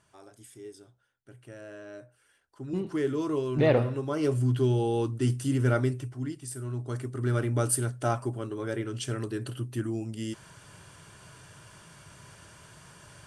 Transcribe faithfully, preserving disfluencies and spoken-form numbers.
alla difesa, perché Mm, comunque loro non hanno vero. mai avuto dei tiri veramente puliti, se non un qualche problema a rimbalzo in attacco, quando magari non c'erano dentro tutti i lunghi.